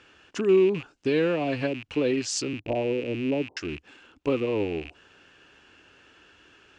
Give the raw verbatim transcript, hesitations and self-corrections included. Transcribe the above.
True, there I had place and power and luxury, but oh,